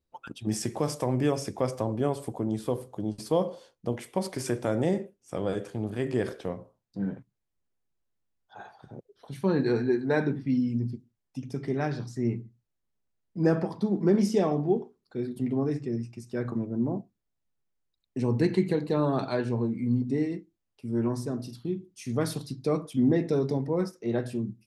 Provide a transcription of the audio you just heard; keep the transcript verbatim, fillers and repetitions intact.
On dit, mais c'est quoi cette ambiance? C'est quoi cette ambiance? Faut qu'on y soit, faut qu'on y soit. Donc, je pense que cette année, ça va être une vraie guerre, tu vois. Ouais. Franchement, le- le- là, depuis, depuis TikTok est là, genre, c'est n'importe où, même ici à Hambourg, que tu me demandais ce qu'il y a- qu'est-ce qu'il y a comme événement. Genre, dès que quelqu'un a genre une idée, qui veut lancer un petit truc, tu vas sur TikTok, tu mets ton ton post, et là, tu,